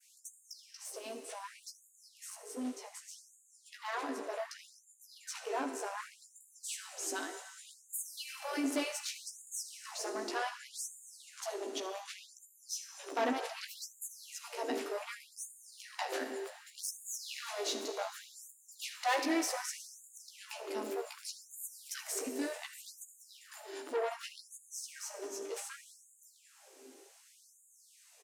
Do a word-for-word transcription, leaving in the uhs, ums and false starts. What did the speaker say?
Stay inside. Sizzling Texas. Now is a better time to get outside, some sun. All these days choose our summertime instead of enjoying vitamin D is becoming greater ever. In relation to both. Dietary sources can come from like seafood, but one of the sources is